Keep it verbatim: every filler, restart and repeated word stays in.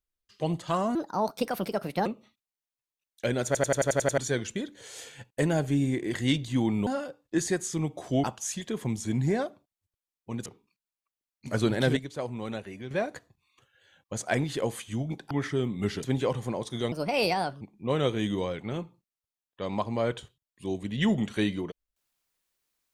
spontan auch Kicker von Kicker Köfte. In der zweites Jahr gespielt. N R W Regional ist jetzt so eine Co-Abzielte vom Sinn her. Und jetzt, also in N R W gibt es ja auch ein neuner Regelwerk, was eigentlich auf jugendamische Mische. Jetzt bin ich auch davon ausgegangen, so, hey, ja. Neuner Regio halt, ne? Da machen wir halt so wie die Jugendregio.